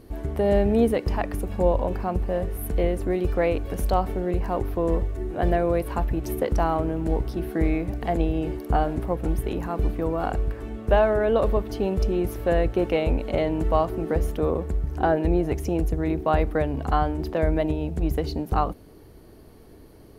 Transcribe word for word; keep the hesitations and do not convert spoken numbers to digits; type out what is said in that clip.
The music tech support on campus is really great. The staff are really helpful and they're always happy to sit down and walk you through any um, problems that you have with your work. There are a lot of opportunities for gigging in Bath and Bristol. Um, the music scenes are really vibrant and there are many musicians out.